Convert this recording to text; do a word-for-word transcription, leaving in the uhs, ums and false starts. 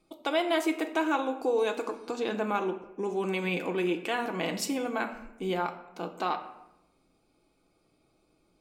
Mutta mennään sitten tähän lukuun, ja to- tosiaan tämän luvun nimi oli Käärmeen silmä, ja tota,